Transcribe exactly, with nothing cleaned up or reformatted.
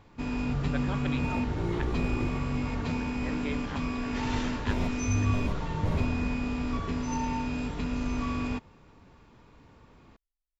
The company held in-game